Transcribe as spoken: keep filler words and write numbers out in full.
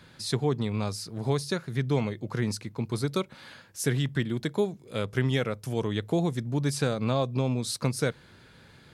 Сьогодні у нас в гостях відомий український композитор Сергій Пилютиков, прем'єра твору якого відбудеться на одному з концертів.